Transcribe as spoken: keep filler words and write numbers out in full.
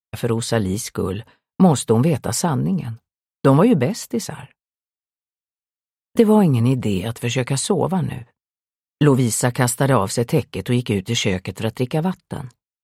För Rosalis skull måste hon veta sanningen. De var ju bästisar. Det var ingen idé att försöka sova nu. Lovisa kastade av sig täcket och gick ut i köket för att dricka vatten.